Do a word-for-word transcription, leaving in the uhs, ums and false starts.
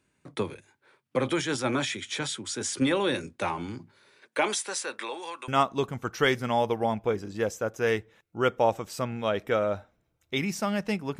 Protože za našich časů se smělo jen tam, kam jste se dlouho... Not looking for trades in all the wrong places. Yes, that's a rip-off of some like uh, eighties song, I think. Look